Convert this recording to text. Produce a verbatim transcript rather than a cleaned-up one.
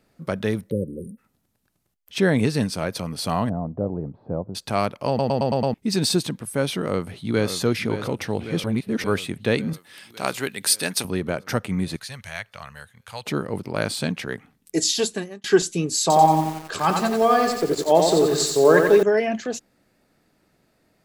by Dave Dudley. Sharing his insights on the song, Alan Dudley himself, is Todd Ullman. He's an assistant professor of U S Sociocultural History at the University of Dayton. Todd's written extensively about trucking music's impact on American culture over the last century. It's just an interesting song content-wise, but it's also historically very interesting.